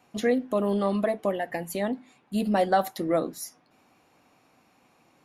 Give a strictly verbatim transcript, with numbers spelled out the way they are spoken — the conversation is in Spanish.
Country por un hombre por la canción "Give My Love to Rose".